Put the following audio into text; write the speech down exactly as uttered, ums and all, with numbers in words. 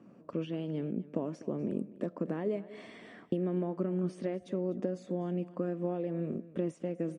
okruženjem, poslom i tako dalje. Imam ogromnu sreću da su oni koje volim pre svega